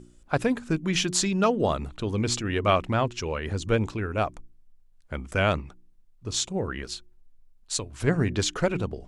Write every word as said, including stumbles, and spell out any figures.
I think that we should see no one till the mystery about Mountjoy has been cleared up. And then the story is so very discreditable.